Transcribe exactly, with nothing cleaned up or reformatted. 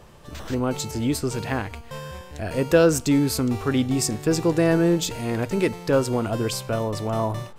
pretty much it's a useless attack. Uh, it does do some pretty decent physical damage, and I think it does one other spell as well.